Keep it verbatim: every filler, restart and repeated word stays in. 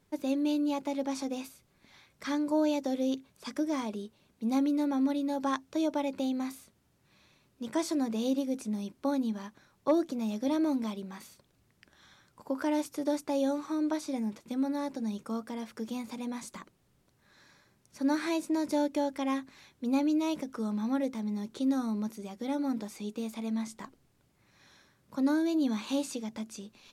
前面にあたる場所です。環濠や土塁、柵があり、南の守りの場と呼ばれています。にか所の出入り口の一方には大きな櫓門があります。ここから出土したよんほん柱の建物跡の遺構から復元されました。その配置の状況から南内郭を守るための機能を持つ櫓門と推定されました。この上には兵士が立ち、